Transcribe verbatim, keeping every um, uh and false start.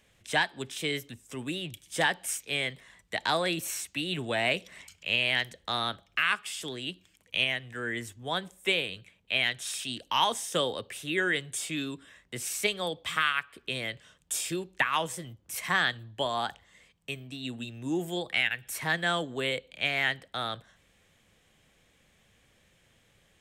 Jut, which is the three juts in the L A Speedway. And um, actually, and there is one thing, and she also appeared into the single pack in two thousand ten, but in the removal antenna with and um